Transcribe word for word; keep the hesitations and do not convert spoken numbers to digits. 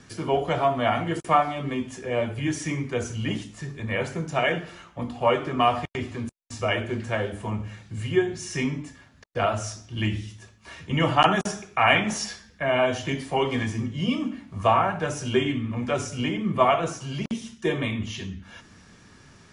Letzte Woche haben wir angefangen mit äh, Wir sind das Licht, den ersten Teil, und heute mache ich den zweiten Teil von Wir sind das Licht. In Johannes eins äh, steht Folgendes: In ihm war das Leben, und das Leben war das Licht der Menschen.